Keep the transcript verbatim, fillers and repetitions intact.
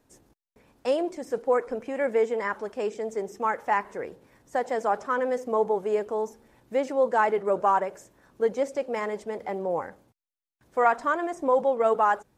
Aim to support computer vision applications in smart factory, such as autonomous mobile vehicles, visual-guided robotics, logistic management, and more. For autonomous mobile robots,